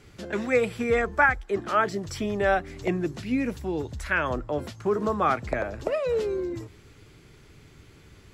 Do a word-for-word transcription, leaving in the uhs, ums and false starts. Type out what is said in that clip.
And we're here back in Argentina in the beautiful town of Purmamarca. Whee!